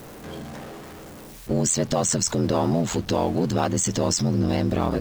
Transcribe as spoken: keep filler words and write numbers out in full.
U Svetosavskom domu u Futogu dvadeset osmog novembra ove